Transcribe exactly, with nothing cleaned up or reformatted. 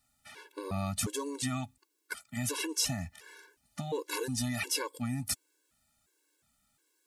어, 조정 지역에서 한 채, 또 다른 지역에 한 채 갖고 있는